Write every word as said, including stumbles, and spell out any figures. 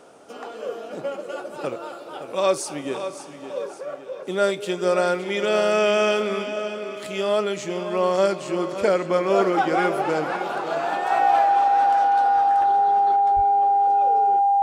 راست میگه. اینا که دارن میرن خیالشون راحت شد کربلا رو گرفتن.